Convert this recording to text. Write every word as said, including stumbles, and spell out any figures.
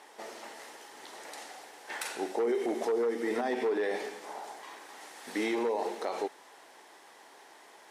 u kojoj, u kojoj bi najbolje bilo, kako